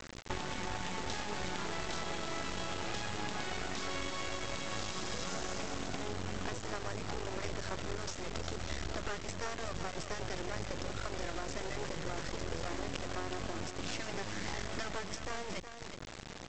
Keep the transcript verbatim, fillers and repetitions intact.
السلام علیکم. لومړی د خبرونو سره کې د پاکستان او افغانستان ترمنځ د تورخم دروازه نن د دوه اړخیزو ځوانیو لپاره پرانیستل شوې ده. د پاکستان د